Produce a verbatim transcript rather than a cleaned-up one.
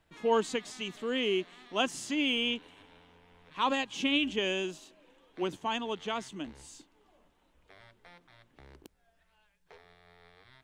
four sixty-three. Let's see how that changes with final adjustments.